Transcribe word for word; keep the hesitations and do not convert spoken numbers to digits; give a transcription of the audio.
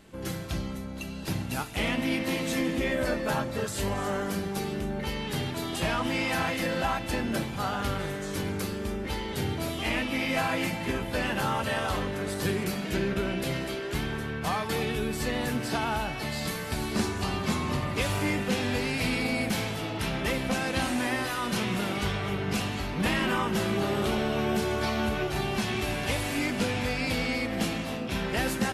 Now, Andy, did you hear about this one? Tell me, are you locked in the pond? Andy, are you goofing on Elvis too, baby? Are we losing touch? If you believe they put a man on the moon, man on the moon.